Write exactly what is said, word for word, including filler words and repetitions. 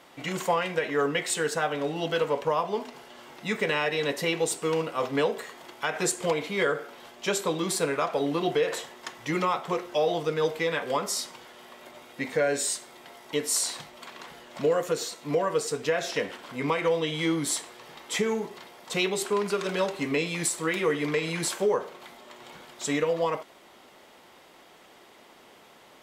you do find that your mixer is having a little bit of a problem, you can add in a tablespoon of milk at this point here just to loosen it up a little bit. Do not put all of the milk in at once because it's more of a, more of a suggestion. You might only use two tablespoons of the milk, you may use three, or you may use four. So you don't want to